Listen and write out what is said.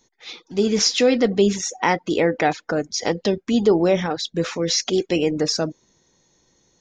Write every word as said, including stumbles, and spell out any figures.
They destroy the base's anti-aircraft guns and torpedo warehouses before escaping in the submarine.